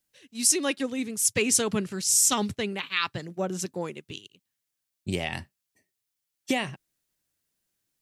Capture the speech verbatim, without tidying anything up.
You seem like you're leaving space open for something to happen. What is it going to be? Yeah. Yeah.